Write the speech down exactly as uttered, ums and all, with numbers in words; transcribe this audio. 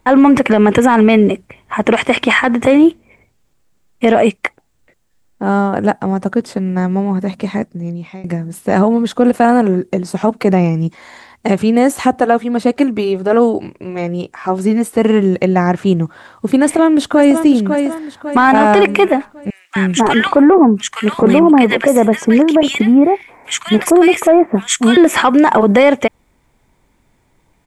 هل مامتك لما تزعل منك هتروح تحكي حد تاني؟ ايه رأيك؟ اه لا، ما اعتقدش ان ماما هتحكي حاجه يعني حاجه، بس هما مش كل فعلا ال- الصحاب كده يعني. آه، في ناس حتى لو في مشاكل بيفضلوا م- يعني حافظين السر ال- اللي عارفينه، وفي ناس طبعا مش كويسين. ما ف انا قلت لك كده. مم. ما مش كلهم مش كلهم هيبقوا كده، بس النسبة الكبيرة. مش كل الناس كويسة، مش كل اصحابنا او الدايرة